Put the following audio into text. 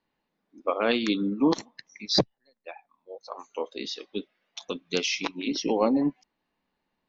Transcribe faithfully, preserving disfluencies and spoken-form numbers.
Dɣa Illu isseḥla Dda Ḥemmu, tameṭṭut-is akked tqeddacin-is uɣalent.